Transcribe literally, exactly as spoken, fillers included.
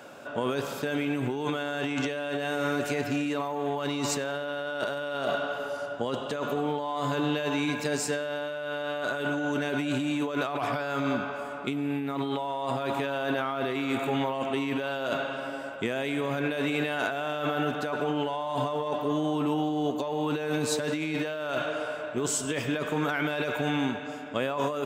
وبث منهما رجالا كثيرا ونساء واتقوا الله الذي تساءلون به والأرحام إن الله كان عليكم رقيبا يا أيها الذين آمنوا اتقوا الله وقولوا قولا سديدا يصلح لكم أعمالكم ويغفر